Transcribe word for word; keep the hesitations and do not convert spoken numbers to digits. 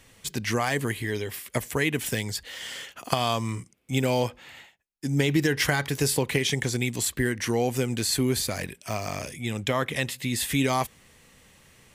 the driver here. They're f- afraid of things. Um, you know, maybe they're trapped at this location because an evil spirit drove them to suicide. Uh, you know, dark entities feed off